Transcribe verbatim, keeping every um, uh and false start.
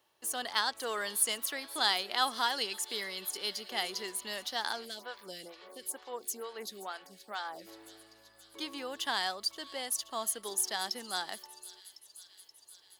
On outdoor and sensory play, our highly experienced educators nurture a love of learning that supports your little one to thrive. Give your child the best possible start in life.